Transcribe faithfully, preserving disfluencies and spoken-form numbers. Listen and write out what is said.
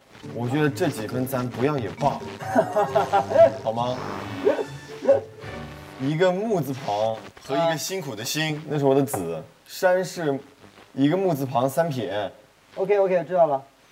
我觉得这几分咱不要也罢，好吗？一个木字旁和一个辛苦的辛，那是我的子。山是一个木字旁三撇。OK OK， 知道了。